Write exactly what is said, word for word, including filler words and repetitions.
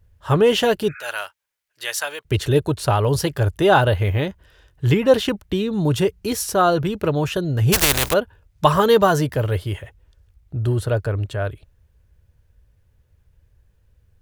हमेशा की तरह, जैसा वे पिछले कुछ सालों से करते आ रहे हैं, लीडरशिप टीम मुझे इस साल भी प्रमोशन नहीं देने पर बहानेबाज़ी कर रही है। दूसरा कर्मचारी